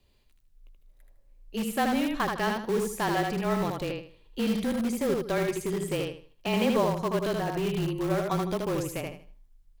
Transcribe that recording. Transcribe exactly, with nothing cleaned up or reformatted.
ইছামিৰ ফাতাহ উছ সালাতিনৰ মতে, ইলটুটমিছে উত্তৰ দিছিল যে এনে বংশগত দাবীৰ দিনবোৰৰ অন্ত পৰিছে।